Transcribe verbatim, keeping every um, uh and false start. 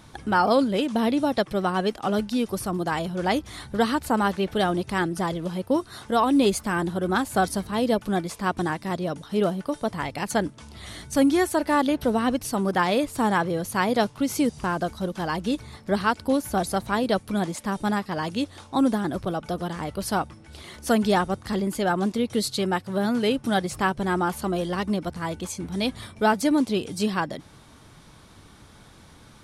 माओवादले बाढ़ीबाट प्रभावित अलगिएको समुदायहरूलाई राहत सामग्री पुर्याउने काम जारी रहेको र अन्य स्थानहरूमा सरसफाई र पुनर्स्थापना कार्य भइरहेको बताएका छन्। संघीय सरकारले प्रभावित समुदाय, साना व्यवसाय र कृषि उत्पादकहरूका लागि राहतको सरसफाई र पुनर्स्थापनाका लागि अनुदान उपलब्ध गराएको छ। संघीय आपतकालीन सेवा मन्त्री क्रिस्टी मैकवेनले पुनर्स्थापनामा समय लाग्ने बताएकी छिन् भने राज्य मन्त्री जिहाद